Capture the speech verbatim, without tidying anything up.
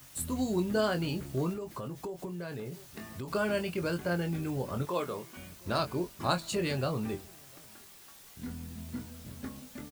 వస్తువు ఉందా అని ఫోన్లో కనుక్కోకుండానే దుకాణానికి వెళ్తానని నువ్వు అనుకోవడం నాకు ఆశ్చర్యంగా ఉంది.